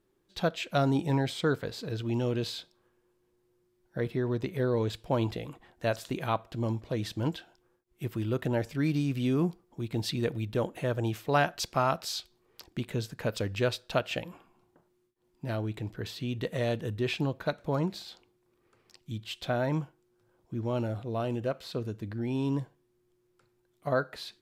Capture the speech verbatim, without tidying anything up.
touch on the inner surface, as we notice right here where the arrow is pointing. That's the optimum placement. If we look in our three D view, we can see that we don't have any flat spots because the cuts are just touching. Now we can proceed to add additional cut points. Each time we want to line it up so that the green arcs